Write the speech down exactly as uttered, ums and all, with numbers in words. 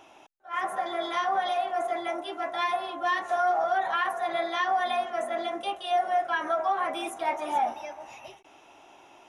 आप सल्लल्लाहु अलैहि वसल्लम की बताई हुई बात हो और आप सल्लल्लाहु अलैहि वसल्लम के किए हुए कामों को हदीस कहते हैं।